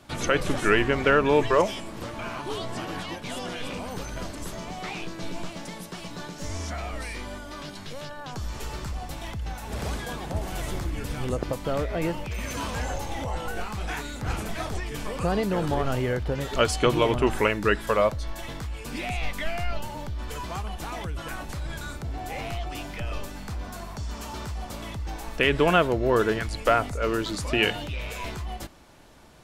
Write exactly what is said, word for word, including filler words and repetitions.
Try to grave him there, little bro. Left top tower, I guess. I need no mana here, Tony. I skilled level two flame break for that. Yeah, girl! Their bottom tower is down. There we go. They don't have a ward against Bat versus T A.